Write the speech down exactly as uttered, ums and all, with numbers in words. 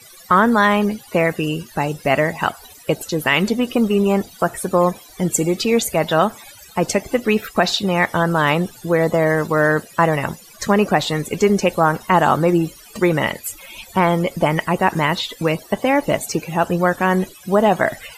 Online Therapy by BetterHelp. It's designed to be convenient, flexible, and suited to your schedule. I took the brief questionnaire online where there were, I don't know, twenty questions. It didn't take long at all, maybe three minutes. And then I got matched with a therapist who could help me work on whatever.